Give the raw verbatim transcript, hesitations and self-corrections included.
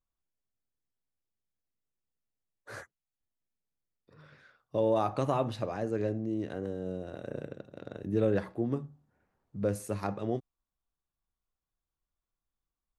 هو على القطعة مش هبقى عايز اغني انا ديلر يا حكومة، بس هبقى ممكن.